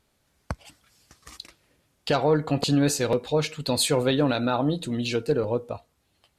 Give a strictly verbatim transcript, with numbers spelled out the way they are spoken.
Carol continuait ses reproches tout en surveillant la marmite où mijotait le repas.